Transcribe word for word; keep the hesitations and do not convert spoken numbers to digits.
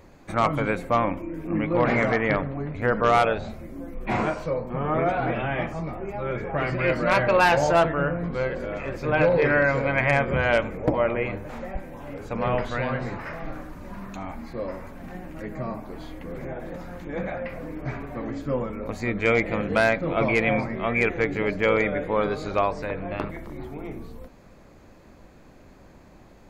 Off of his phone. I'm recording a video. Here, Baradas. All right. Nice. It's, it's not the Last Supper, but it's the last dinner I'm going to have uh, Barley. Some of my old friends. Ah, so they comped us, but, but we still ended up. We'll see if Joey comes back. I'll get him. I'll get a picture with Joey before this is all said and done.